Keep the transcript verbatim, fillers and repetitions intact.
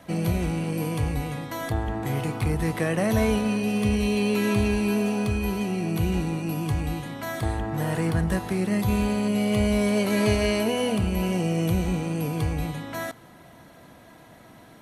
பிடிக்குது கடலை நரை வந்த பிறகே